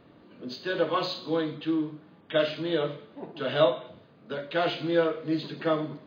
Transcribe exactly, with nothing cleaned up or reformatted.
Instead of us going to Kashmir to help, the Kashmir needs to come